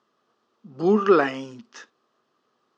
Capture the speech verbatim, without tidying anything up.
Burr Laint